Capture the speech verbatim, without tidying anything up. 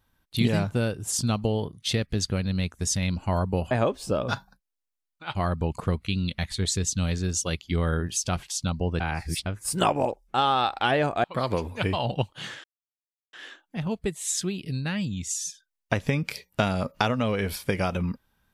Do you yeah. think the Snubbull chip is going to make the same horrible... I hope so. horrible croaking exorcist noises like your stuffed Snubbull that uh, you have? Snubbull! Uh, I, I Probably. No. I hope it's sweet and nice. I think, uh, I don't know if they got him